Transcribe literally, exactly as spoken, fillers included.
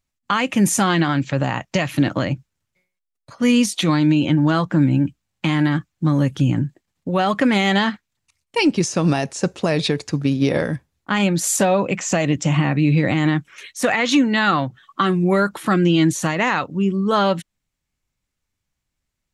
I can sign on for that, definitely. Please join me in welcoming Anna Malikian. Welcome, Anna. Thank you so much. It's a pleasure to be here. I am so excited to have you here, Anna. So as you know, on Work from the Inside Out, we love